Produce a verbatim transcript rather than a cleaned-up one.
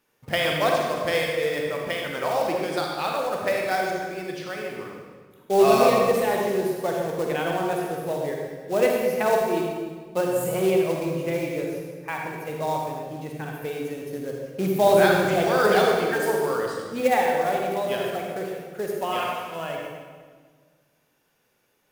Pay them much if I'm paying, if I'm paying them at all, because I, I don't want to pay a guy who's going to be in the training room. Well, let um, me just ask you this question real quick, and I don't want to mess with the flow here. What if he's healthy, but Zay and O B J just happen to take off, and he just kind of fades into the, he falls that into would be like word, That would be more worrisome. Yeah, right? He falls yeah. into like Chris, Chris Bosh, yeah. like,